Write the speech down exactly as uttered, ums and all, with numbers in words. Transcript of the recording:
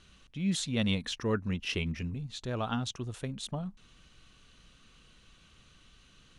"Do you see any extraordinary change in me?" Stella asked with a faint smile.